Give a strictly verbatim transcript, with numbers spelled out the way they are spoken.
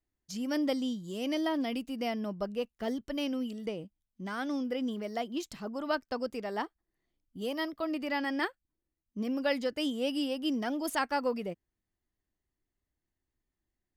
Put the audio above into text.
ಜೀವನ್ದಲ್ಲಿ ಏನೆಲ್ಲ ನಡೀತಿದೆ ಅನ್ನೋ ಬಗ್ಗೆ ಕಲ್ಪನೆನೂ ಇಲ್ದೇ ನಾನೂಂದ್ರೆ ನೀವೆಲ್ಲ ಇಷ್ಟ್ ಹಗುರವಾಗ್ ತಗೋತೀರಲ, ಏನನ್ಕೊಂಡಿದೀರ ನನ್ನ?! ನಿಮ್ಗಳ್ ಜೊತೆ ಏಗಿ ಏಗಿ ನಂಗೂ ಸಾಕಾಗೋಗಿದೆ.